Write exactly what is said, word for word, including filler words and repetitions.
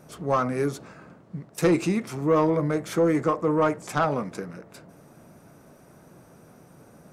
one is take each role and make sure you got the right talent in it.